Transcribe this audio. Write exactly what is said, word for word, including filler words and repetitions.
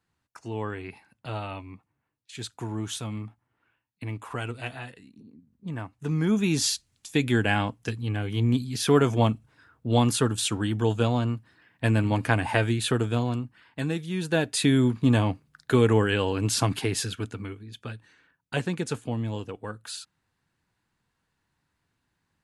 glory. Um, it's just gruesome and incredible. I, I, you know, the movie's figured out that, you know, you need, you sort of want one sort of cerebral villain and then one kind of heavy sort of villain. And they've used that to, you know, good or ill in some cases with the movies. But I think it's a formula that works.